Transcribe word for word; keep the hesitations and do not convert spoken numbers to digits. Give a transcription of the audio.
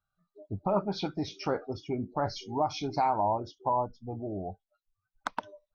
The purpose of this trip was to impress Russia's allies prior to the war.